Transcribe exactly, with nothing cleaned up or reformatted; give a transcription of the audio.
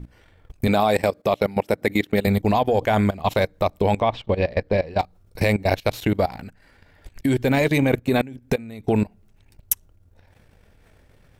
niin ne aiheuttaa semmoista, että tekisi mieli niin kuin avokämmen asettaa tuohon kasvojen eteen ja hengäistä syvään. Yhtenä esimerkkinä nyt niin kuin